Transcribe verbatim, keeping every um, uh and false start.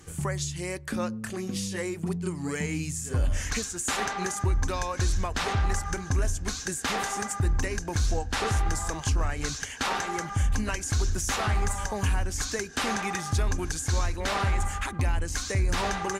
Fresh haircut, clean shave with the razor. It's a sickness where God is my witness. Been blessed with this gift since the day before Christmas. I'm trying, I am nice with the science on how to stay king of this jungle just like lions. I gotta stay humble